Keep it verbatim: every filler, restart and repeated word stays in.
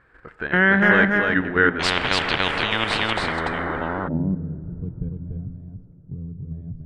a thing. It's like, like you wear this.